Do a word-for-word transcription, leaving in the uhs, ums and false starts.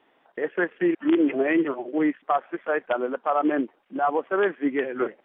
S S C ingxenye ngokuyipasisa idale leParliament nabo sebevikelwe